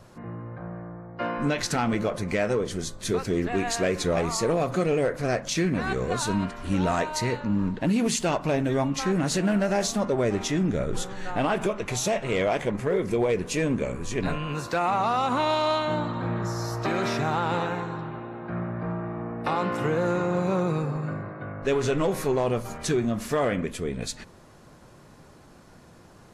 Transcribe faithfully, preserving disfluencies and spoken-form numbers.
Next time we got together, which was two or three weeks later, I said, oh, I've got a lyric for that tune of yours, and he liked it, and, and he would start playing the wrong tune. I said, no, no, that's not the way the tune goes. And I've got the cassette here, I can prove the way the tune goes, you know. And the stars still shine on through. There was an awful lot of toing and froing between us.